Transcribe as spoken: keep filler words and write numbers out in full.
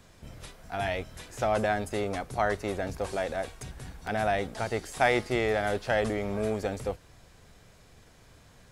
I like saw dancing at parties and stuff like that. And I like got excited and I tried doing moves and stuff.